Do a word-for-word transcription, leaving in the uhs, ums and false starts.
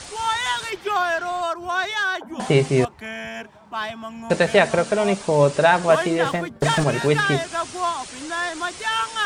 Sí, sí. Yo te decía, creo que lo único trap así decente es como el whisky.